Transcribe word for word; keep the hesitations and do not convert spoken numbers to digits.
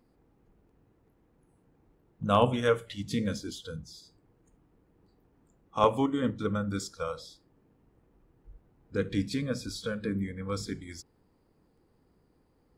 Now we have teaching assistants. How would you implement this class? The teaching assistant in universities